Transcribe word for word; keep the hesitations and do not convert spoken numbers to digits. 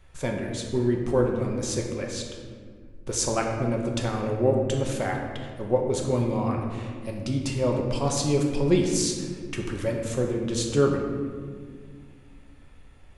offenders were reported on the sick list. The selectmen of the town awoke to the fact of what was going on and detailed a posse of police to prevent further disturbance.